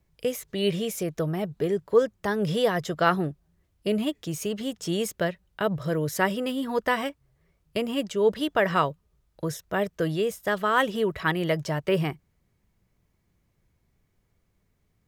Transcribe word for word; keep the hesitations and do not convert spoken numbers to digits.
इस पीढ़ी से तो मैं बिल्कुल तंग ही आ चुका हूँ। इन्हें किसी भी चीज़ पर अब भरोसा ही नहीं होता है। इन्हें जो भी पढ़ाओ, उस पर तो ये सवाल ही उठाने लग जाते हैं।